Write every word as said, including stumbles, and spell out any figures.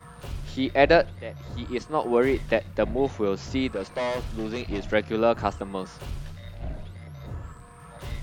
He added that he is not worried that the move will see the stores losing its regular customers.